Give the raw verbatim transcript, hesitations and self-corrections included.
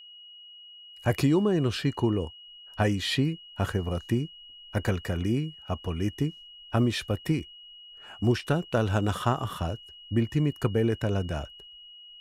הקיום האנושי כולו, האישי, החברתי, הכלכלי, הפוליטי, המשפטי, מושתת על הנחה אחת בלתי מתקבלת על הדעת.